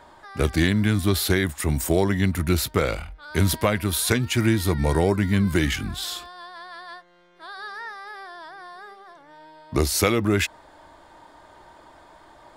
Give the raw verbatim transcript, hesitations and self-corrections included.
that the Indians were saved from falling into despair in spite of centuries of marauding invasions. The celebration